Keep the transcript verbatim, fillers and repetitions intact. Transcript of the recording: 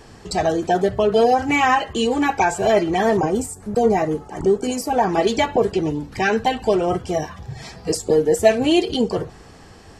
cucharaditas de polvo de hornear y una taza de harina de maíz Doña Areta. Yo utilizo la amarilla porque me encanta el color que da. Después de cernir, incorporo